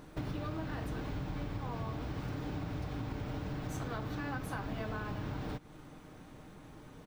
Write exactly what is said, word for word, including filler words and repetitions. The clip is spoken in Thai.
คิดว่ามันอาจจะไม่พอสำหรับค่ารักษาพยาบาลนะคะ